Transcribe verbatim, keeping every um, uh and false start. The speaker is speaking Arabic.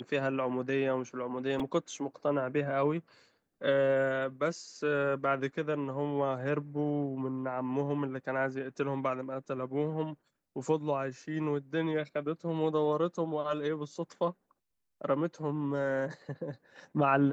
فيها العمودية ومش العمودية، ما كنتش مقتنع بيها قوي. آه بس آه بعد كده ان هو هربوا من عمهم اللي كان عايز يقتلهم بعد ما قتل ابوهم، وفضلوا عايشين والدنيا خدتهم ودورتهم، وقال ايه بالصدفة رمتهم آه مع